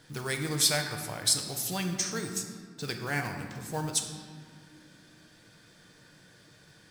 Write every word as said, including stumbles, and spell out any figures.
the regular sacrifice that will fling truth to the ground and perform its